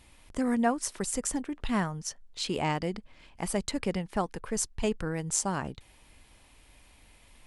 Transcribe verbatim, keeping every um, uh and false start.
"There are notes for six hundred pounds, she added, as I took it and felt the crisp paper inside.